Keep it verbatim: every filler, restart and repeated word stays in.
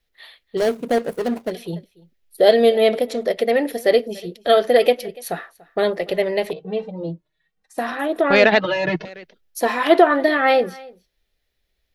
لا، في ثلاث اسئله مختلفين. سؤال منه هي ما كانتش متاكده منه فسالتني فيه، انا قلت لها اجابتي صح وانا متاكده منها في مية في المية. صححته وهي عندها. راحت غيرتها. صححته عندها عادي.